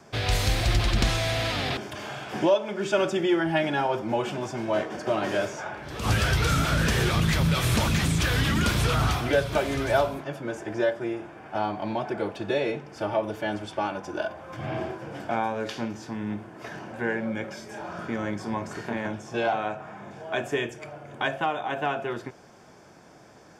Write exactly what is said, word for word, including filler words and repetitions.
Welcome to Crescendo T V. We're hanging out with Motionless in White. What's going on, guys? You guys put out your new album, Infamous, exactly um, a month ago today. So how have the fans responded to that? Uh, there's been some very mixed feelings amongst the fans. Yeah. Uh, I'd say it's. I thought. I thought there was.